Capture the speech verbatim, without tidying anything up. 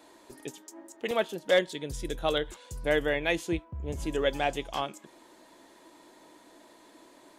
It's pretty much transparent, so you can see the color very, very nicely. You can see the red magic on